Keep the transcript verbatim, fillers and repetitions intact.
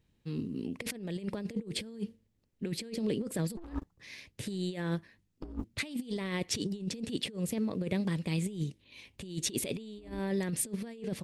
cái phần mà liên quan tới đồ chơi, đồ chơi trong lĩnh vực giáo dục đó, thì uh, thay vì là chị nhìn trên thị trường xem mọi người đang bán cái gì, thì chị sẽ đi uh, làm survey và